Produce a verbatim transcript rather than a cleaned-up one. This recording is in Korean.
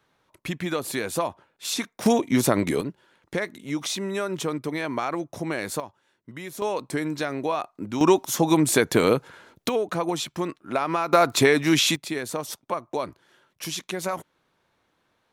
비피더스에서 식후 유산균, 백육십 년 전통의 마루코메에서 미소 된장과 누룩 소금 세트, 또 가고 싶은 라마다 제주시티에서 숙박권, 주식회사